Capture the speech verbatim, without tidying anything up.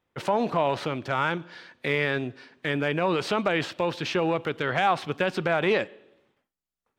a phone call sometime, and and they know that somebody's supposed to show up at their house, but that's about it.